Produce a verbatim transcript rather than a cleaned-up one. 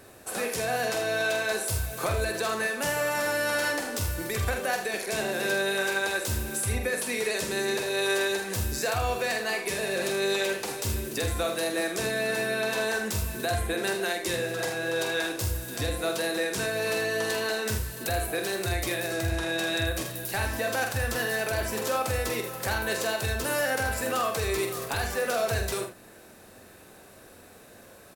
کل جان من بی پدر خست سی به سیر من جواب نگرد جزا دل من دست من نگرد جزا دل من دست من نگرد کت که وقت من رفشی جا بری خنده شب من رفشی نابری هشت را رندو